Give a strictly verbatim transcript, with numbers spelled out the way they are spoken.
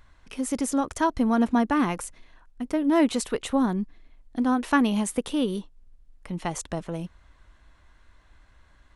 Because it is locked up in one of my bags. I don't know just which one, and Aunt Fanny has the key," confessed Beverly.